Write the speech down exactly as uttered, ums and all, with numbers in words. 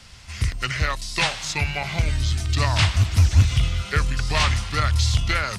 and have thoughts on my homies who died. Everybody backstabbed.